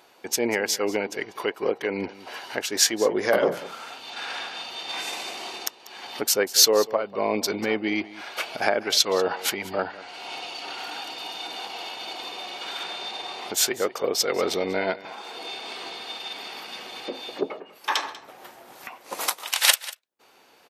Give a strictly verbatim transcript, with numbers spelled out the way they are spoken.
it's in here, so we're going to take a quick look and actually see what we have. Looks like sauropod bones and maybe a hadrosaur femur. Let's see how close I was on that.